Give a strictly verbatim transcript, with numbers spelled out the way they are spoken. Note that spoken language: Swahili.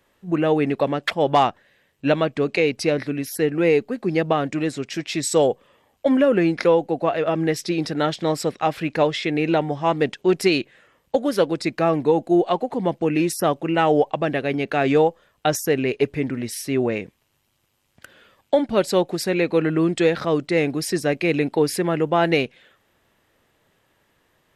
Bulaweni kwamaxhoba lamadokethi adluliselwe kwigunya abantu lezotshutshiso. Umlawuli inhloko kwa Amnesty International South Africa uShenila Mohammed uthi ukuza kuthi kangoku akukho mapolisa kulawo abandakanyekayo asele ephendulisiwe. Umphatho wokhuseleko loluntu eGauteng uSizakele Nkosi Malobane